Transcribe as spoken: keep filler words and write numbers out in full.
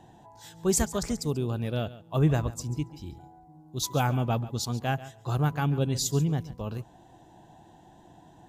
पैसा कसले चोर्यो भनेर अभिभावक चिन्तित थिए। उसको आमा बाबुको शंका घरमा काम गर्ने सोनीमाथि पर्दै